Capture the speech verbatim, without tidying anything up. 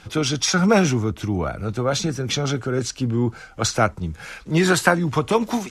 To, że trzech mężów otruła, no to właśnie ten książę Korecki był ostatnim. Nie zostawił potomków